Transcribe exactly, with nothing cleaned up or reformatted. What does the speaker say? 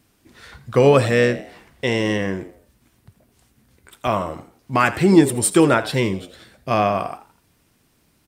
go ahead and um, my opinions will still not change. Uh,